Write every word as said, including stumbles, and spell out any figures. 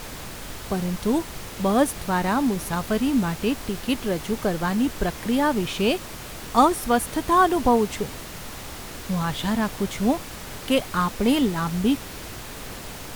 પરંતુ બસ દ્વારા મુસાફરી માટે ટિકિટ રજૂ કરવાની પ્રક્રિયા વિશે અસ્વસ્થતા અનુભવું છું. હું આશા રાખું છું કે આપણે લાંબી